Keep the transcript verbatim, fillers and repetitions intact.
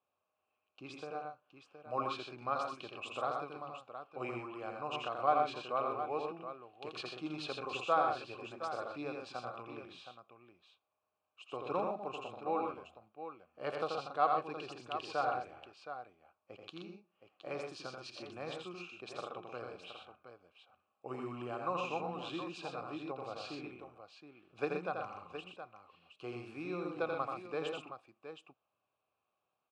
Κι ύστερα, μόλις ετοιμάστηκε το στράτευμα, ο Ιουλιανός καβάλισε το άλογο του και ξεκίνησε μπροστά για την εκστρατεία της Ανατολής. Στο δρόμο προς τον πόλεμο έφτασαν κάποτε και στην Κεσάρια. Εκεί έστησαν τις σκηνές τους και στρατοπέδευσαν. Ο Ιουλιανός όμως ζήτησε να δει τον Βασίλειο. Δεν ήταν άγνωστος και οι δύο ήταν μαθητές του